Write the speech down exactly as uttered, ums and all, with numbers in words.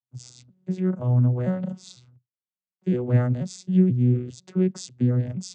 This is your own awareness. The awareness you use to experience